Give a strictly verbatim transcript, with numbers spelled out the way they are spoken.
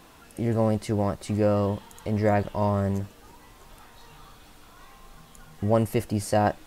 you're going to want to go and drag on one fifty sat